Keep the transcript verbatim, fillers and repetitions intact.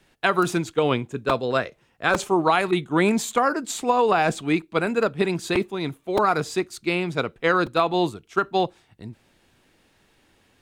ever since going to Double A. As for Riley Green, started slow last week, but ended up hitting safely in four out of six games, had a pair of doubles, a triple, and